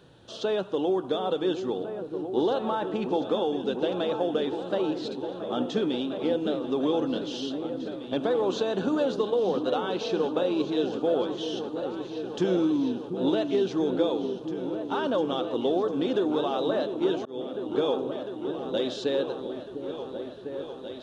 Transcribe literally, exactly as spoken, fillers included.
Saith the Lord God of Israel, let my people go, that they may hold a feast unto me in the wilderness. And Pharaoh said, who is the Lord, that I should obey his voice to let Israel go? I know not the Lord, neither will I let Israel go. They said,